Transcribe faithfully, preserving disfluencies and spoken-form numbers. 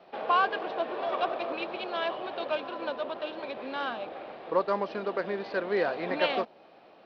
Πάντα προσπαθούμε σε κάθε παιχνίδι να έχουμε το καλύτερο δυνατό αποτέλεσμα για την ΑΕΚ. Πρώτα όμως είναι το παιχνίδι στη Σερβία. Είναι ναι. Και αυτό...